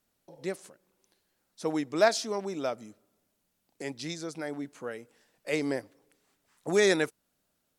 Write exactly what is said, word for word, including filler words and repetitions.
different. So we bless you and we love you. In Jesus' name we pray. Amen. We're in the